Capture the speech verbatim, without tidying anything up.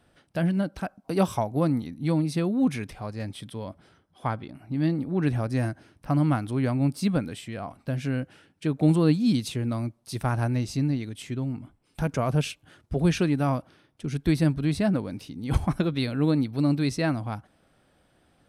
但是呢它要好过你用一些物质条件去做画饼，因为你物质条件它能满足员工基本的需要，但是这个工作的意义其实能激发他内心的一个驱动嘛。它主要它是不会涉及到就是兑现不兑现的问题，你画了个饼如果你不能兑现的话，